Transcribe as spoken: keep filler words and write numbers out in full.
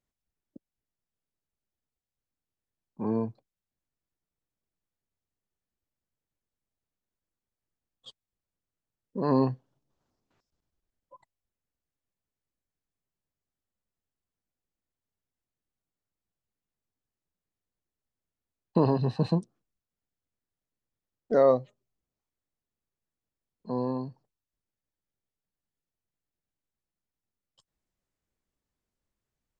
مم. مم. اه. مم.